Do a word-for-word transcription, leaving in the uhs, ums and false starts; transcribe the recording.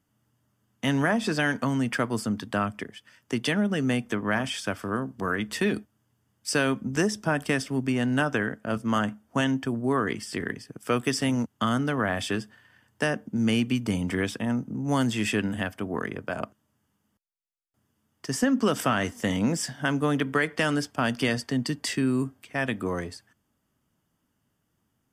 And rashes aren't only troublesome to doctors. They generally make the rash sufferer worry too. So this podcast will be another of my When to Worry series, focusing on the rashes that may be dangerous and ones you shouldn't have to worry about. To simplify things, I'm going to break down this podcast into two categories.